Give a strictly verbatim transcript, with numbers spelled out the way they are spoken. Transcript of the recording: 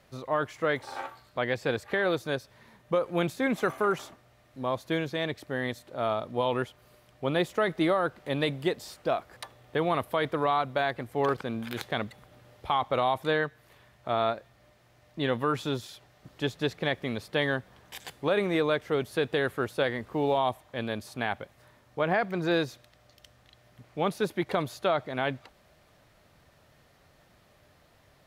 Arc strikes, like I said, it's carelessness. But when students are first, well, students and experienced uh, welders, when they strike the arc and they get stuck, they want to fight the rod back and forth and just kind of pop it off there, uh, you know, versus just disconnecting the stinger, letting the electrode sit there for a second, cool off, and then snap it. What happens is, once this becomes stuck, and I,